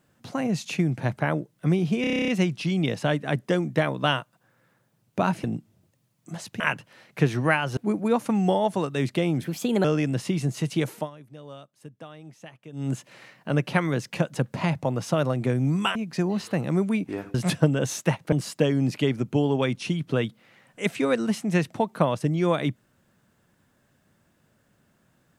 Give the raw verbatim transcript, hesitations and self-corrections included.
Players tune Pep out. I mean, he is a genius. I, I don't doubt that. But I think it must be bad because Raz, we, we often marvel at those games. We've seen them early in the season. City are five nil up, so dying seconds, and the cameras cut to Pep on the sideline going, man, exhausting. I mean, we yeah. has done a step and Stones gave the ball away cheaply. If you're listening to this podcast and you're a